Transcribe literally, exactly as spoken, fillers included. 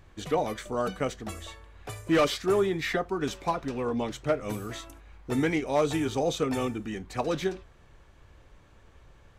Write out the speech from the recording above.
these dogs for our customers. The Australian Shepherd is popular amongst pet owners. The Mini Aussie is also known to be intelligent,